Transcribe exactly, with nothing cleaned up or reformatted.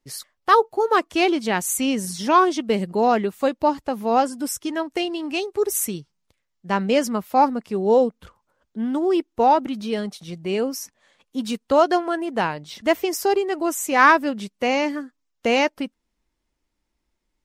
Tal como aquele de Assis, Jorge Bergoglio foi porta-voz dos que não têm ninguém por si. Da mesma forma que o outro, nu e pobre diante de Deus e de toda a humanidade. Defensor inegociável de terra, teto e